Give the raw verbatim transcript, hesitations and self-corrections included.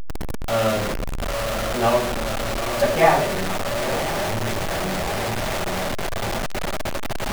เออเราจะแก้อะไร